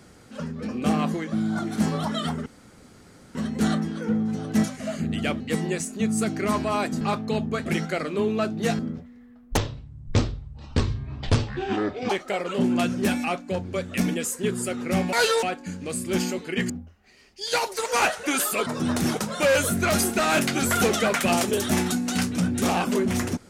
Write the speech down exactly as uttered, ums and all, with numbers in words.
Нахуй. Я, я, мне снится кровать, окопы, прикорнул на дне. Прикорнул на дне окопы, и мне снится кровать, но слышу крик. Ёб твою мать, ты, сука! Быстро встань, ты, сука, парни! Нахуй!